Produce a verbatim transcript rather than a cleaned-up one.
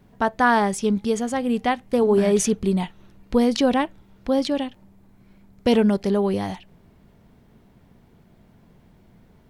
patadas y empiezas a gritar, te voy a disciplinar. ¿Puedes llorar? Puedes llorar, pero no te lo voy a dar.